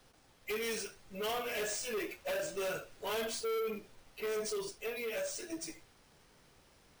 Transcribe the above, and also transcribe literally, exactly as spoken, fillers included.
It is non-acidic, as the limestone cancels any acidity.